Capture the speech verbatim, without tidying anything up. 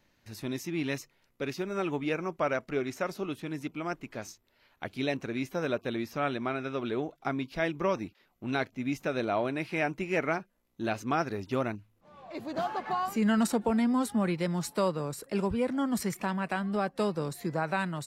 Organizaciones civiles presionan al gobierno para priorizar soluciones diplomáticas. Aquí la entrevista de la televisora alemana D W a Michael Brody, una activista de la O N G antiguerra Las Madres Lloran. Si no nos oponemos, moriremos todos. El gobierno nos está matando a todos, ciudadanos,